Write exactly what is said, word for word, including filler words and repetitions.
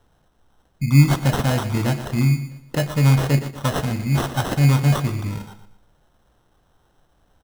douze passage des Lastrues, quatre-vingt-sept trois cent dix à Saint-Laurent-sur-Yeu.